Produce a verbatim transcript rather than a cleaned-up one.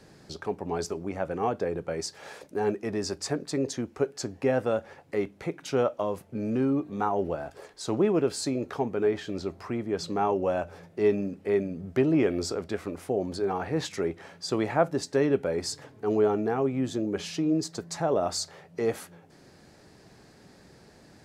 It's a compromise that we have in our database, and it is attempting to put together a picture of new malware. So we would have seen combinations of previous malware in, in billions of different forms in our history. So we have this database, and we are now using machines to tell us if